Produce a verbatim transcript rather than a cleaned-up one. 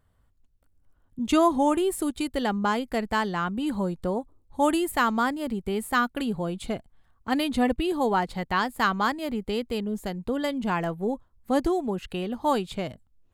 જો હોડી સૂચિત લંબાઈ કરતાં લાંબી હોય તો, હોડી સામાન્ય રીતે સાંકડી હોય છે અને ઝડપી હોવા છતાં, સામાન્ય રીતે તેનું સંતુલન જાળવવું વધુ મુશ્કેલ હોય છે.